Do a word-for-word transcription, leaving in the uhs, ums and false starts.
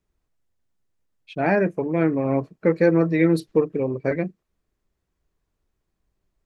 مش عارف والله، ما افكر كده نودي جيم سبوركل ولا حاجه.